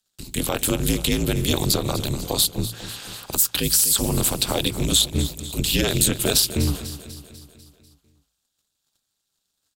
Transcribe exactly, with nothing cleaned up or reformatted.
Wie weit würden wir gehen, wenn wir unser Land im Osten als Kriegszone verteidigen müssten und hier im Südwesten